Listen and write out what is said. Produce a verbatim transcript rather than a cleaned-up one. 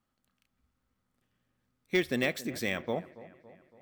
Here's the next example.